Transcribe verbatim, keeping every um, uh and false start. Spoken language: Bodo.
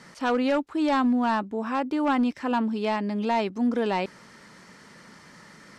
सावरियाव फैया मुवा बहा देवानि खालामहैया नोंलाय बुंग्रोलाय।